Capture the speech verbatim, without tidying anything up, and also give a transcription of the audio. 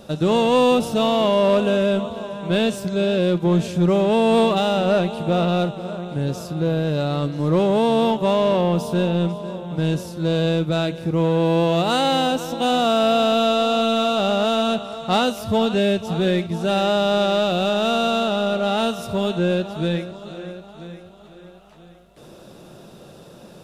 دو سالم مثل بشر و اکبر، مثل عمرو و قاسم، مثل بکر و اصغر. از خودت بگذر، از خودت بگذر.